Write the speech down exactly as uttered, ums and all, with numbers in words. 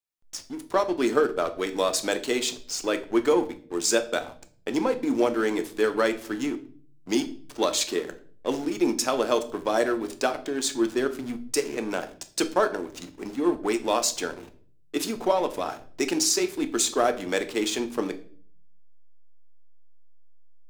You've probably heard about weight loss medications like Wegovy or Zepbound, and you might be wondering if they're right for you. Meet PlushCare, a leading telehealth provider with doctors who are there for you day and night to partner with you in your weight loss journey. If you qualify, they can safely prescribe you medication from the